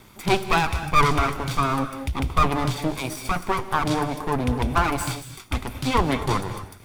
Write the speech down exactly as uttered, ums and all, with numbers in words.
take that better microphone and plug it into a separate audio recording device, like a field recorder.